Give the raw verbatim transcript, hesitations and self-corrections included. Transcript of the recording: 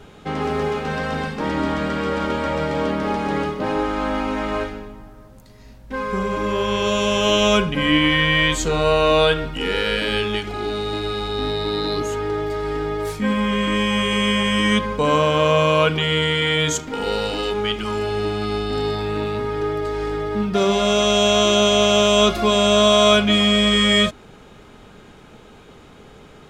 Johannes Angelicus fit panis hominum dat panis